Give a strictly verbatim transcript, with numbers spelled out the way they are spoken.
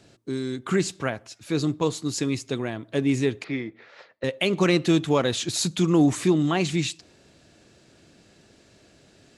uh, Chris Pratt fez um post no seu Instagram a dizer que uh, em quarenta e oito horas se tornou o filme mais visto